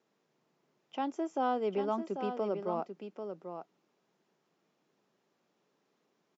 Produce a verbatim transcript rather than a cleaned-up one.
chances are they belong to people abroad